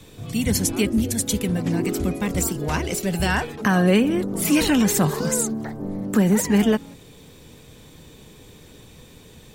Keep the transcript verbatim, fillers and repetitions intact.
Tiro esos tiernitos Chicken McNuggets por partes iguales, ¿verdad? A ver, cierra los ojos. ¿Puedes ver la